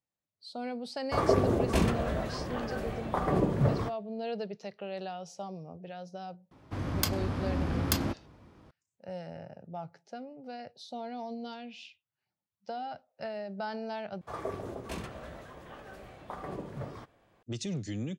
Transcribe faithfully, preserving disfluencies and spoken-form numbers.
Sonra bu sene çılgın resimlere başlayınca dedim, acaba bunları da bir tekrar ele alsam mı? Biraz daha boyutlarını büyütüp e, baktım ve sonra onlar da e, benler adı. Betül, günlük